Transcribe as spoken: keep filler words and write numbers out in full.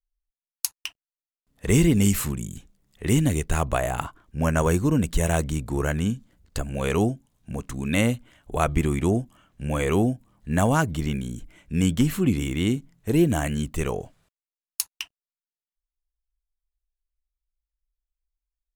Rĩrĩ nĩ iburi, rĩna gĩtambaya, mwena wa igũrũ nĩ kĩa rangi ngũrani, ta mwerũ, mũtune, wa mbirũirũ, mwerũ, na wa ngirini. Ningĩ iburi rĩrĩ, rĩna nyitĩro.